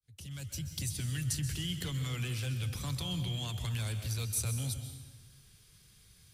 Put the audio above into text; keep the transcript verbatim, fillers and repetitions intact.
Climatique qui se multiplie comme les gels de printemps dont un premier épisode s'annonce